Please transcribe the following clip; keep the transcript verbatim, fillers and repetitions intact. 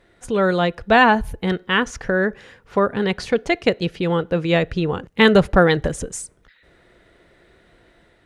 like Beth and ask her for an extra ticket if you want the V I P one. End of parenthesis.